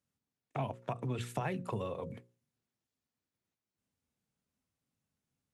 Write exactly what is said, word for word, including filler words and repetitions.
Oh, it was Fight Club.